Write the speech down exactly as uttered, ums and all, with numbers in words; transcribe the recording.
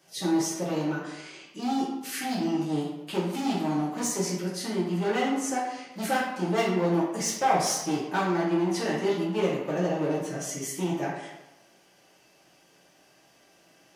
situazione estrema. I figli che vivono queste situazioni di violenza difatti vengono esposti a una dimensione terribile che è quella della violenza assistita.